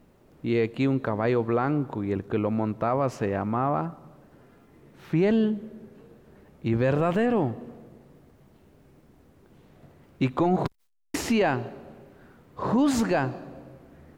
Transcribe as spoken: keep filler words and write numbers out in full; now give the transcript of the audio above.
Y aquí un caballo blanco, y el que lo montaba se llamaba Fiel y Verdadero. Y con justicia juzga